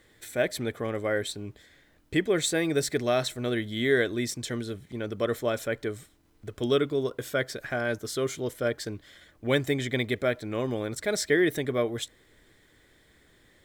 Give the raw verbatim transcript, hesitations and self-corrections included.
effects from the coronavirus, and people are saying this could last for another year, at least in terms of, you know, the butterfly effect of the political effects it has, the social effects, and when things are going to get back to normal. And it's kind of scary to think about. We're